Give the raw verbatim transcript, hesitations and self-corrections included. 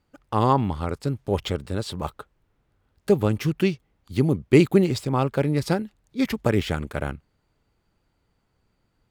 عام مہارتن پوچھر دِنس وق ، تہٕ وۄنۍ چھِو تُہۍ یِمہٕ بییہ كُنہِ استعمال كرٕنۍ یژھان ؟ یہِ چُھ پریشان كران ۔